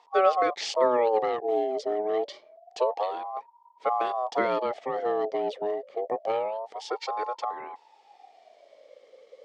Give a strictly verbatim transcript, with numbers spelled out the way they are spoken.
There's much slurring about me, is that right? Torpine, from then till after I heard these work for preparing for such an editorial.